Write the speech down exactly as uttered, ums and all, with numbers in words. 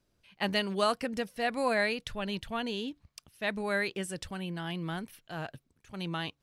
And then welcome to February twenty twenty. February is a twenty-nine month, uh, twenty-nine